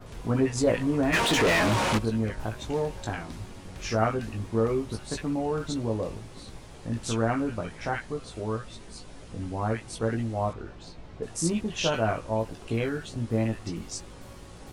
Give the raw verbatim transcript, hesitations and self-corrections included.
when it is yet New Amsterdam was a mere pastoral town, shrouded in groves of sycamores and willows, and surrounded by trackless forests and wide-spreading waters that seemed to shut out all the cares and vanities